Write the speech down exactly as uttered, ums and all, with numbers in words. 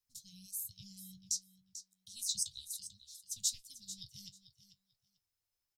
place, and he's just awesome. So check him out at